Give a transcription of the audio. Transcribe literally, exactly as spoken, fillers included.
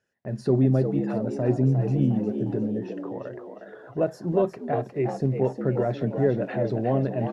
And so we might be tonicizing D with a diminished chord. Let's look at a simple progression here that has one and